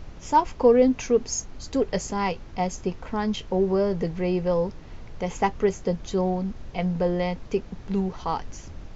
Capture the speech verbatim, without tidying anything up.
South Korean troops stood aside as they crunched over the gravel that separates the zone and ballistic blue huts